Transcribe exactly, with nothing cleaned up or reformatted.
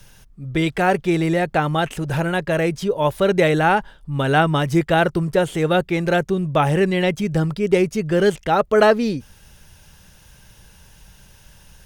बेकार केलेल्या कामात सुधारणा करायची ऑफर द्यायला मला माझी कार तुमच्या सेवा केंद्रातून बाहेर नेण्याची धमकी द्यायची गरज का पडावी?